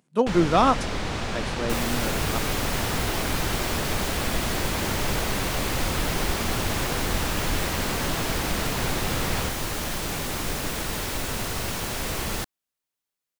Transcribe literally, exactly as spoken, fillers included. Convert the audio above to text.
Don't do that! Exclaimed